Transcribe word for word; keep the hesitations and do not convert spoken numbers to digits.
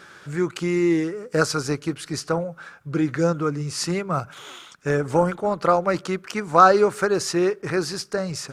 Viu que essas equipes que estão brigando ali em cima é, vão encontrar uma equipe que vai oferecer resistência.